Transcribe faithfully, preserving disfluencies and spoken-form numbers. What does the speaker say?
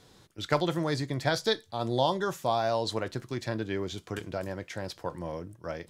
There's a couple different ways you can test it. On longer files, what I typically tend to do is just put it in dynamic transport mode, right?